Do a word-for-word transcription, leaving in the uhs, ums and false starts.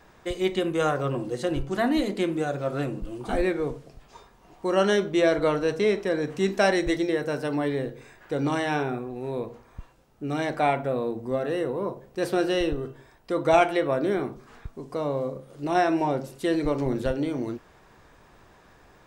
ATM व्यवहार गर्नु हुँदैछ नि पुरानै एटीएम व्यवहार गर्दै हुनुहुन्छ अहिले पुरानै व्यवहार गर्दै थिएँ त्यो तीन तारिखदेखि यता चाहिँ मैले त्यो नयाँ हो नयाँ कार्ड गरेँ हो त्यसमा चाहिँ त्यो गार्डले भन्यो नयाँ म चेन्ज गर्नुहुन्छ भने हुन्छ